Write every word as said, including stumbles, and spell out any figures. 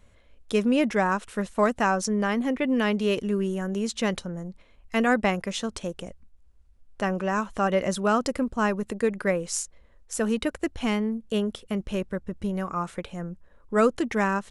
Give me a draft for four thousand nine hundred ninety-eight louis on these gentlemen, and our banker shall take it." Danglars thought it as well to comply with the good grace, so he took the pen, ink, and paper Peppino offered him, wrote the draft,